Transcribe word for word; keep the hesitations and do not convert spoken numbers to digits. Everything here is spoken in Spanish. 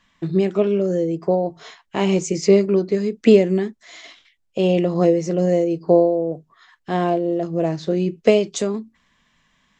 Los miércoles los dedico a ejercicios de glúteos y piernas. Eh, los jueves se los dedico a los brazos y pecho.